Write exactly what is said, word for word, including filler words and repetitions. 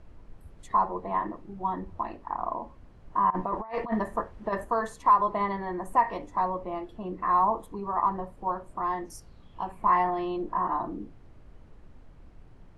travel ban one point oh. Um, but right when the, fir the first travel ban and then the second travel ban came out, we were on the forefront of filing um,